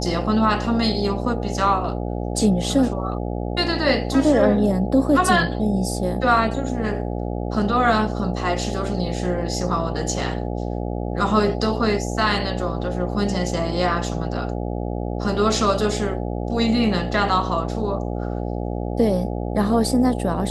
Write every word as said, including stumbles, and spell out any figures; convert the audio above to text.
结婚的话，他们也会比较谨慎。对对对，就是相对而言都会谨慎一些。对啊，就是很多人很排斥，就是你是喜欢我的钱，然后都会在那种就是婚前协议啊什么的，很多时候就是不一定能占到好处。对，然后现在主要是